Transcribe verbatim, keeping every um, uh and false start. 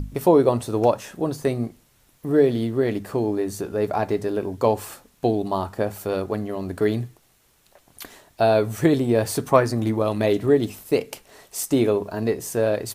Before we go on to the watch, one thing really, really cool is that they've added a little golf ball marker for when you're on the green. Uh, really uh, surprisingly well made, really thick steel, and it's, uh, it's